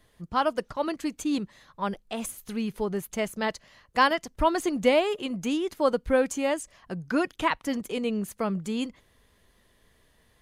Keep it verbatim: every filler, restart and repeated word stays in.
Part of the commentary team on S three for this test match. Garnet, promising day indeed for the Proteas. A good captain's innings from Dean.